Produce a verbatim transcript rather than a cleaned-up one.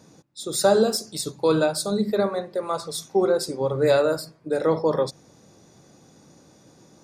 Sus alas y su cola son ligeramente más oscuras y bordeadas de rojo rosado.